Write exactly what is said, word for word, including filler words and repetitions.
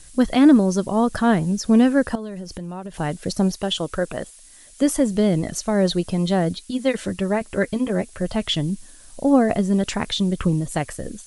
With animals of all kinds, whenever color has been modified for some special purpose, this has been, as far as we can judge, either for direct or indirect protection, or as an attraction between the sexes.